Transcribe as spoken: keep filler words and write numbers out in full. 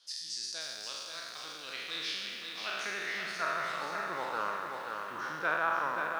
systému lepého rychlejší, ale především snadno zkontrolovatelný. Tuším, ta hra